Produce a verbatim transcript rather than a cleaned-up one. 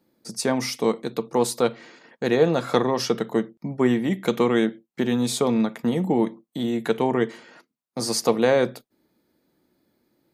тем, что это просто реально хороший такой боевик, который перенесен на книгу и который заставляет